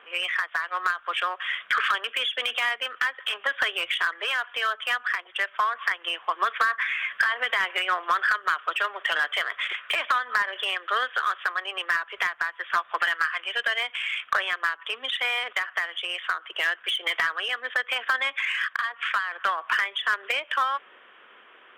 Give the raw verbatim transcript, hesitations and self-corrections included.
این خزر رو موج و طوفانی پیش بینی کردیم. از امروز یک شنبه هفته آتی هم خلیج فارس، سنگین هرمز و غرب دریای عمان هم موج متلاطمه. تهران برای امروز آسمانی نیمه ابری در بعضی ساختمان محلی رو داره، گاهی هم ابری میشه. ده درجه سانتیگراد پیشین دمای امروز تهران. از فردا پنجشنبه تا